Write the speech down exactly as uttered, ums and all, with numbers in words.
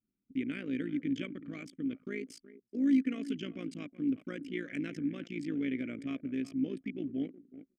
the Annihilator, you can jump across from the crates, or you can also jump on top from the front here, and that's a much easier way to get on top of this. Most people won't